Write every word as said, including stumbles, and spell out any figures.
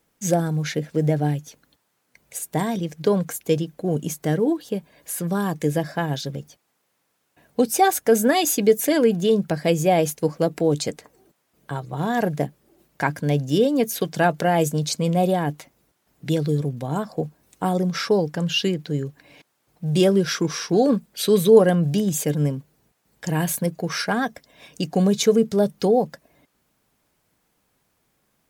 замуж их выдавать. Стали в дом к старику и старухе сваты захаживать. Утяска, знай себе, целый день по хозяйству хлопочет. А Варда, как наденет с утра праздничный наряд, белую рубаху, алым шелком шитую, белый шушун с узором бисерным, красный кушак и кумачевый платок,